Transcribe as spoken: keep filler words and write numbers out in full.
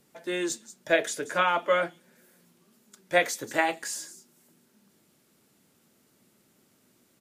pecs to copper, pecs to pecs.